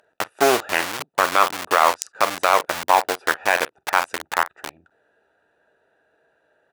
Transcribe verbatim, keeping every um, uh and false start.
A fool hen, or mountain grouse, comes out and bobbles her head at the passing pack train.